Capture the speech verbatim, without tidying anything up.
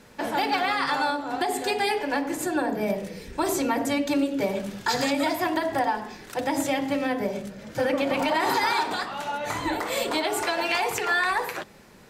だからあの私携帯よくなくすので、もし待ち受け見てマネージャーさんだったら私宛てまで届けてください。よろしくお願いします。